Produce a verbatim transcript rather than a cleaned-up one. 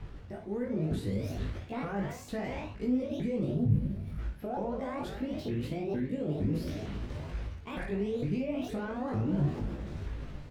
The ordinances God set in the beginning for all God's creatures and their doings after the years follow